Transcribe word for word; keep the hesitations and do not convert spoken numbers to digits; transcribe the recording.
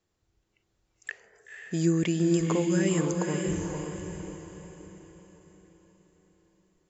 Юрий Николаенко.